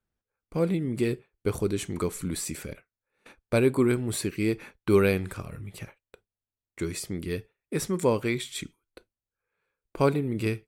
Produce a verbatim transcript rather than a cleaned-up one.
پالین میگه به خودش میگفت لوسیفر. برای گروه موسیقی دورن کار میکرد. جویس میگه اسم واقعیش چی بود؟ پالین میگه